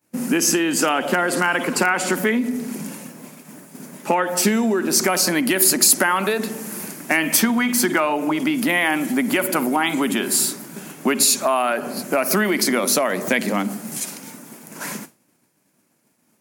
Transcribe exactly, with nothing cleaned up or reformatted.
This is uh, Charismatic Catastrophe. Part two, we're discussing the gifts expounded. And two weeks ago, we began the gift of languages, which, uh, uh, three weeks ago, sorry. Thank you, hon.